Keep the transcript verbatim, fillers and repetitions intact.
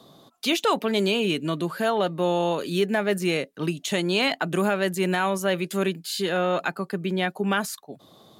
Tiež to úplne nie je jednoduché, lebo jedna vec je líčenie a druhá vec je naozaj vytvoriť e, ako keby nejakú masku.